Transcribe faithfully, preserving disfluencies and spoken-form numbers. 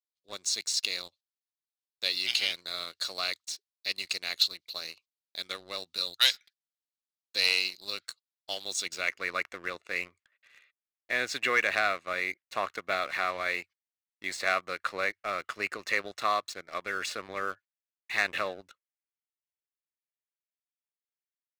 one sixth scale that you mm-hmm. can uh, collect and you can actually play, and they're well built. Right. They look almost exactly like the real thing, and it's a joy to have. I talked about how I used to have the collect, uh, Coleco tabletops and other similar handheld